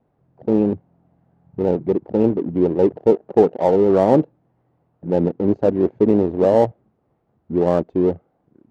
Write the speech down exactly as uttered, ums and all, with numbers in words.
clean, you know, get it clean, but you do a light torch all the way around. And then the inside of your fitting as well, you want to